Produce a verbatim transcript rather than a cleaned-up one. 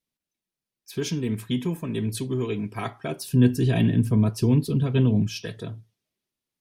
Zwischen dem Friedhof und dem zugehörigen Parkplatz findet sich eine Informations- und Erinnerungsstätte.